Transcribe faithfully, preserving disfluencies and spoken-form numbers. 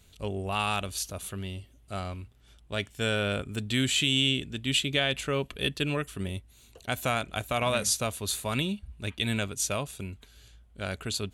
a lot of stuff for me. Um, like the the douchey the douchey guy trope, it didn't work for me. I thought I thought all that stuff was funny, like in and of itself, and uh, Chris